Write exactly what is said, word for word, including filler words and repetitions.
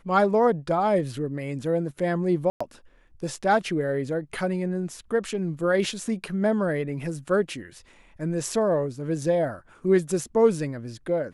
My Lord Dives' remains are in the family vault. The statuaries are cutting an inscription voraciously commemorating his virtues and the sorrows of his heir, who is disposing of his goods.